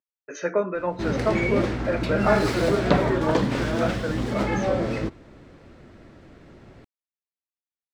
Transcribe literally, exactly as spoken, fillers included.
Le seconde nozze Stopford ebbe altre due figlie morte durante l'infanzia.